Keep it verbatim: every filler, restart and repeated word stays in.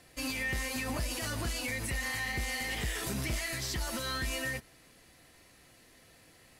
You wake up when you're dead. They're shoveling their